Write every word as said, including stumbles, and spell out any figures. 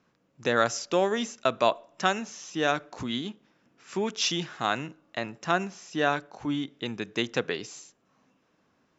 there are stories about Tan Siah Kwee Foo Chee Han and Tan Siah Kwee in the database